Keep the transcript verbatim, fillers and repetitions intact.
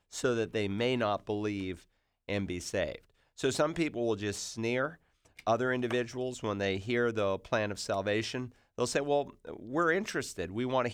so that they may not believe and be saved. So some people will just sneer. Other individuals, when they hear the plan of salvation, they'll say, well, we're interested. We want to